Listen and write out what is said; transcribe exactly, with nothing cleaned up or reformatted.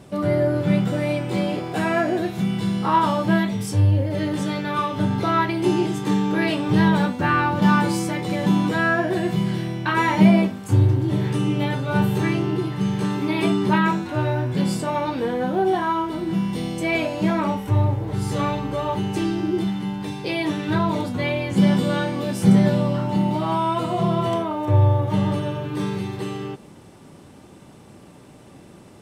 We'll reclaim the earth, all the tears and all the bodies, bring about our second birth. I D, never free, n'est pas peur de son alarme. Des enfants sont baptisés. In those days their blood was still warm.